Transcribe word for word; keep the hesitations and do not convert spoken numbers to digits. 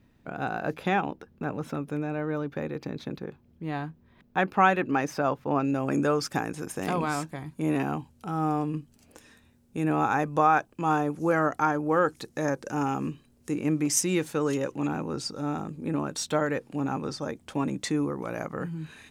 uh, account. That was something that I really paid attention to. Yeah. I prided myself on knowing those kinds of things. Oh, wow, okay. You know, um, you know, I bought my, where I worked at um, the N B C affiliate when I was, uh, you know, it started when I was like twenty-two or whatever. Mm-hmm.